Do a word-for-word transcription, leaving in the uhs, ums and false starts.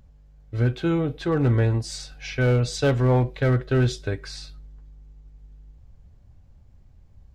The two tournaments share several characteristics.